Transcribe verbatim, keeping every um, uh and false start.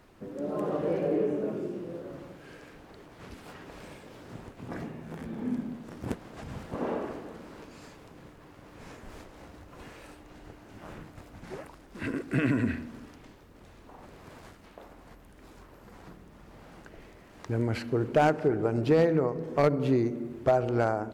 Abbiamo ascoltato il Vangelo, oggi parla